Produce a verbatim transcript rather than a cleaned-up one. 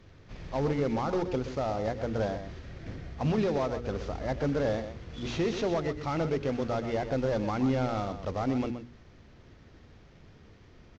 ಅವರಿಗೆ ಮಾಡುವ ಕೆಲಸ ಯಾಕಂದ್ರೆ ಅಮೂಲ್ಯವಾದ ಕೆಲಸ, ಯಾಕಂದ್ರೆ ವಿಶೇಷವಾಗಿ ಕಾಣಬೇಕೆಂಬುದಾಗಿ. ಯಾಕಂದ್ರೆ ಮಾನ್ಯ ಪ್ರಧಾನಿ ಮಂತ್ರಿ